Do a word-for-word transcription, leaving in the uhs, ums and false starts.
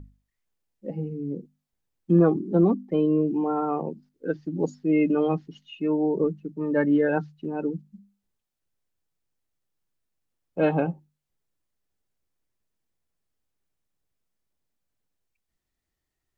É, não, eu não tenho, mas se você não assistiu, eu te recomendaria assistir Naruto. Aham.